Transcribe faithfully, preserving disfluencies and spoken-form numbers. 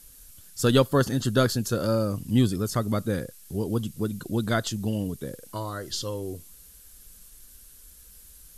So your first introduction to uh, music, let's talk about that. What what you, what what got you going with that? All right, so